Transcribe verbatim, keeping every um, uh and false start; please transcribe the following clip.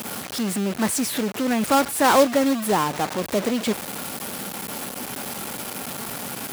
Kismic, ma si struttura in forza organizzata, portatrice